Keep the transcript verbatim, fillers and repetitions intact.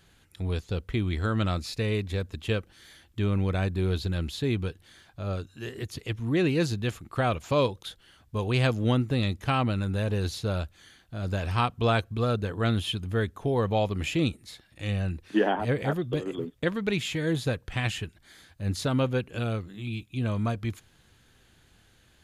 with uh, Pee Wee Herman on stage at the Chip, doing what I do as an M C. But uh, it's it really is a different crowd of folks. But we have one thing in common, and that is uh, uh, that hot black blood that runs through the very core of all the machines. And yeah, everybody absolutely. everybody shares that passion, and some of it, uh, you, you know, might be